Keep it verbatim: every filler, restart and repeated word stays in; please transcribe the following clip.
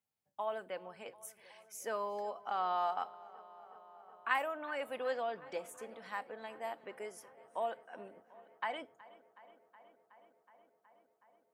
All of them were hits. So uh, I don't know if it was all destined to happen like that, because all um, I did